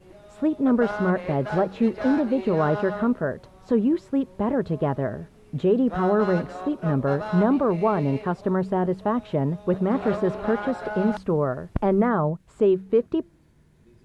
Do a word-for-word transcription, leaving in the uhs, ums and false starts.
Sleep Number smart beds let you individualize your comfort, so you sleep better together. J D Power ranks Sleep Number number one in customer satisfaction with mattresses purchased in-store. And now, save fifty percent